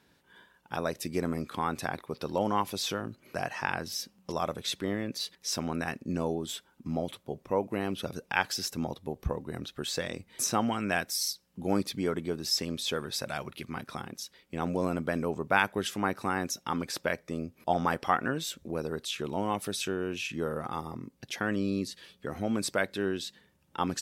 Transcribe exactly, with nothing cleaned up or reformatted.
I like to get them in contact with the loan officer that has a lot of experience, someone that knows multiple programs, who has access to multiple programs per se, someone that's going to be able to give the same service that I would give my clients. You know, I'm willing to bend over backwards for my clients. I'm expecting all my partners, whether it's your loan officers, your um, attorneys, your home inspectors, I'm